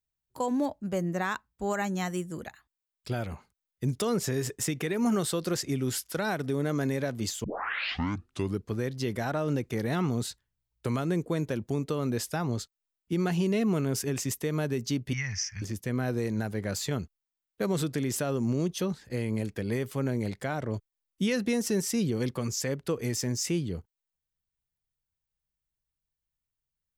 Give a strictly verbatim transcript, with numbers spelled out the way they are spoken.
como vendrá por añadidura. Claro. Entonces, si queremos nosotros ilustrar de una manera visual de poder llegar a donde queramos, tomando en cuenta el punto donde estamos, imaginémonos el sistema de G P S, el sistema de navegación. Lo hemos utilizado mucho en el teléfono, en el carro, y es bien sencillo, el concepto es sencillo.